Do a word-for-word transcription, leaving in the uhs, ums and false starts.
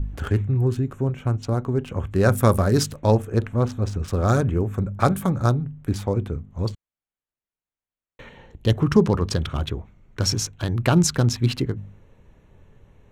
dritten Musikwunsch Hantzakowitsch, auch der verweist auf etwas, was das Radio von Anfang an bis heute aus. Der Kulturproduzent Radio, das ist ein ganz, ganz wichtiger